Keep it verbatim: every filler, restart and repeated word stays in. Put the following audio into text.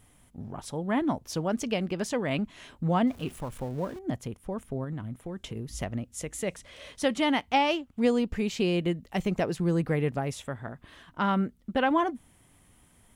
Russell Reynolds. So once again, give us a ring, one eight four four Wharton. That's eight four four, nine four two, seven eight six six. So Jenna, A, really appreciated. I think that was really great advice for her. Um, but I want to